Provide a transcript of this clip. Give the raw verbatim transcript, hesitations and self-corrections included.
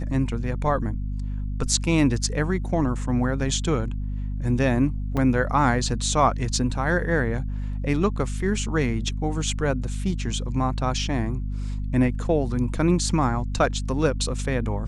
to enter the apartment, but scanned its every corner from where they stood, and then, when their eyes had sought its entire area, a look of fierce rage overspread the features of Ma Ta Shang, and a cold and cunning smile touched the lips of Feodor.